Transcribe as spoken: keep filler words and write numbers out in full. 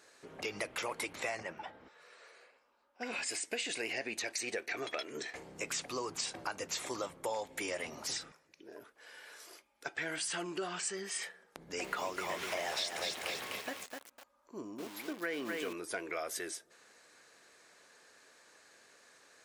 The necrotic venom. Oh, suspiciously heavy tuxedo cummerbund. Explodes, and it's full of ball bearings. No. A pair of sunglasses? They call it an airstrike. That's, that's... Hmm, what's the range, range on the sunglasses?